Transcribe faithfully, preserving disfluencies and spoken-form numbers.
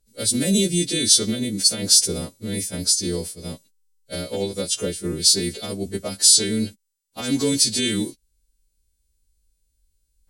as many of you do. So many thanks to that. Many thanks to you all for that. Uh, all of that's gratefully received. I will be back soon. I'm going to do